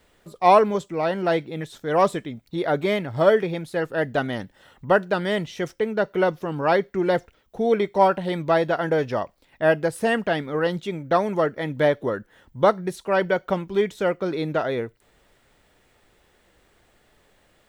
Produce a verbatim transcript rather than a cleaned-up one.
was almost lion-like in its ferocity. He again hurled himself at the man, but the man, shifting the club from right to left, coolly caught him by the underjaw, at the same time wrenching downward and backward. Buck described a complete circle in the air.